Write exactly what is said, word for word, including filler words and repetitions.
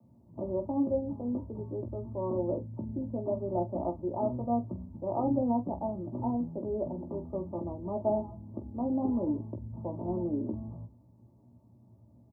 As the foundations to be grateful for with each and every letter of the alphabet, we're on the letter M. And today I'm grateful for my mother, my memory, for memories.